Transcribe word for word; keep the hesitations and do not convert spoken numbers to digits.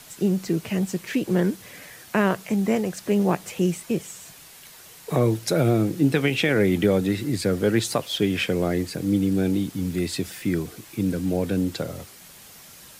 into cancer treatment, uh, and then explain what TACE is. Well, uh, interventional radiology is a very subspecialized, minimally invasive field in the modern uh,